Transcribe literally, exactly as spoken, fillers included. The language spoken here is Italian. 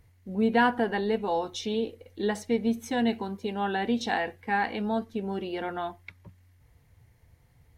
Guidata dalle voci, la spedizione continuò la ricerca e molti morirono.